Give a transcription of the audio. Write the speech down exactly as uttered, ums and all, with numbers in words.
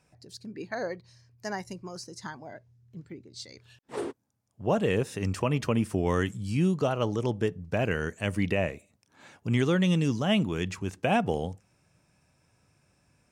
can be heard, then I think most of the time we're in pretty good shape. What if in twenty twenty-four you got a little bit better every day? When you're learning a new language with Babbel,